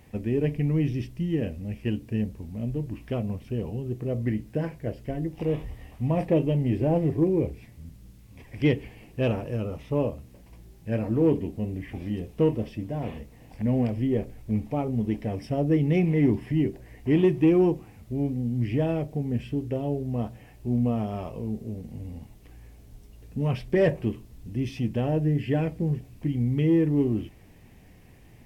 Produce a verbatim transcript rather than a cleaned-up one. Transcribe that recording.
A madeira que não existia naquele tempo. Mandou buscar não sei onde para habilitar cascalho para macadamizar as ruas. Porque era, era só, era lodo quando chovia, toda a cidade. Não havia um palmo de calçada e nem meio fio. Ele deu, um, já começou a dar uma, uma, um, um aspecto de cidade já com os primeiros